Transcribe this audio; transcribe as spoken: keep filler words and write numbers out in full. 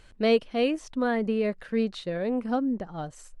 Make haste, my dear creature, and come to us.